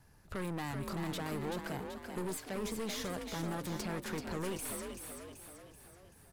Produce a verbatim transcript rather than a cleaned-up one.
Freeman Common Jay Walker, who was fatally shot by Northern Territory Police.